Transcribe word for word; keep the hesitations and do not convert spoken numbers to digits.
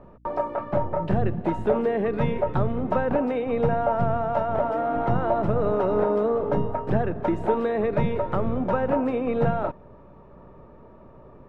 धरती सुनहरी अंबर नीला हो, धरती सुनहरी अंबर नीला।